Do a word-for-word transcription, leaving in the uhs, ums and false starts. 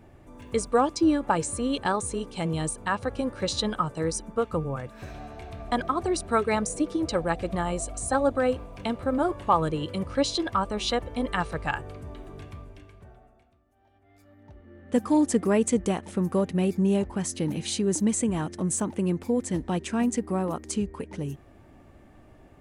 is brought to you by C L C Kenya's African Christian Authors Book Award, an authors program seeking to recognize, celebrate, and promote quality in Christian authorship in Africa. The call to greater depth from God made Neo question if she was missing out on something important by trying to grow up too quickly.